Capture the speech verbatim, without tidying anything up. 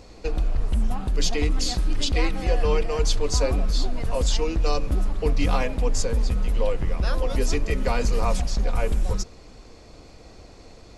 Besteht, bestehen wir neunundneunzig Prozent aus Schuldnern und die ein Prozent sind die Gläubiger. Und wir sind in Geiselhaft der einen Prozent.